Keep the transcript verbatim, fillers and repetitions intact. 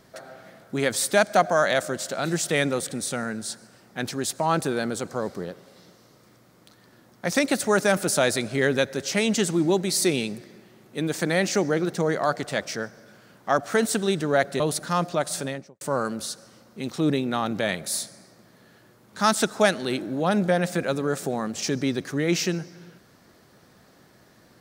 We have stepped up our efforts to understand those concerns and to respond to them as appropriate. I think it's worth emphasizing here that the changes we will be seeing in the financial regulatory architecture are principally directed at most complex financial firms, including non-banks. Consequently, one benefit of the reforms should be the creation